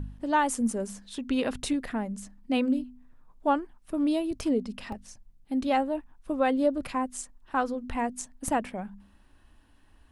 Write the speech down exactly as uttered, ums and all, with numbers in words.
The licenses should be of two kinds, namely, one for mere utility cats, and the other for valuable cats, household pets, et cetera.